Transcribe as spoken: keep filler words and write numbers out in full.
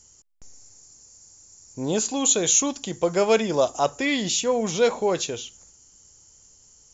не слушай шутки поговорила а ты еще уже хочешь